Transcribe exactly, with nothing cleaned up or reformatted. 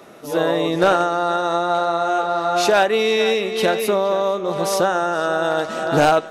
زینب شریکت الحسین